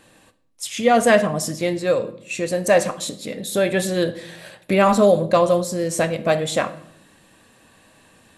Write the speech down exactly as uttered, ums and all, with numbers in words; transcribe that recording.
需要在场的时间只有学生在场时间，所以就是比方说我们高中是三点半就下午，